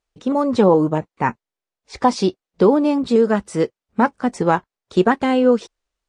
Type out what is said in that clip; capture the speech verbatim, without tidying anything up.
赤門城を奪った。しかし、同年じゅうがつ、マッカツは騎馬隊を